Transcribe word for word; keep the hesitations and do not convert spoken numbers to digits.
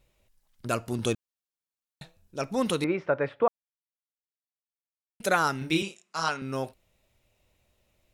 dal punto di, dal punto di vista testuale entrambi hanno